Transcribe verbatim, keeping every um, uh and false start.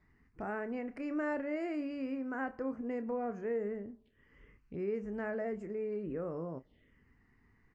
Panienki Maryi, Matuchny Boży, i znaleźli ją.